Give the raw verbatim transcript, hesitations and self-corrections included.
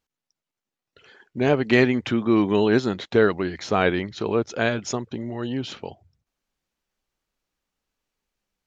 Navigating to Google isn't terribly exciting, so let's add something more useful.